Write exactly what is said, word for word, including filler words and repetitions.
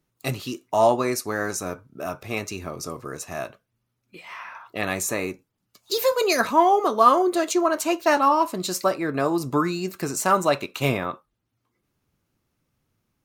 And he always wears a, a pantyhose over his head. Yeah. And I say, even when you're home alone, don't you want to take that off and just let your nose breathe? Because it sounds like it can't.